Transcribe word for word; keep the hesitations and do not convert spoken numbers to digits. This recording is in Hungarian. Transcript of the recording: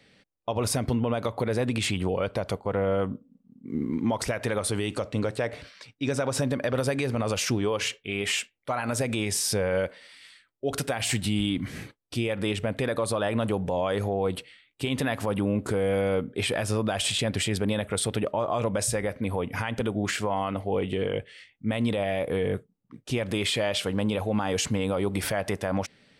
Abból a szempontból meg akkor ez eddig is így volt, tehát akkor max lehet tényleg az, hogy végig kattingatják. Igazából szerintem ebben az egészben az a súlyos, és talán az egész ö, oktatásügyi kérdésben tényleg az a legnagyobb baj, hogy kénytelenek vagyunk, és ez az adás is jelentős részben ilyenekről szólt, hogy arról beszélgetni, hogy hány pedagógus van, hogy mennyire kérdéses, vagy mennyire homályos még a jogi feltétel most